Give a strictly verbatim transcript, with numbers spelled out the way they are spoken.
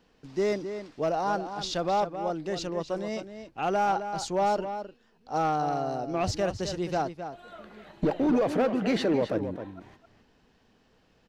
الدين. والآن الشباب والجيش الوطني على أسوار معسكر التشريفات. يقول أفراد الجيش الوطني